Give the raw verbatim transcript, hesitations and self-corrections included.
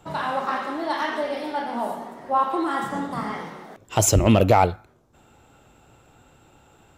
xasan cumar gacal